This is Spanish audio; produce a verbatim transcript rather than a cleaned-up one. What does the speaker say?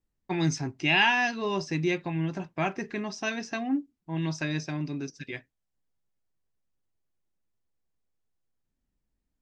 ¿Como en Santiago? ¿Sería como en otras partes que no sabes aún? ¿O no sabes aún dónde sería?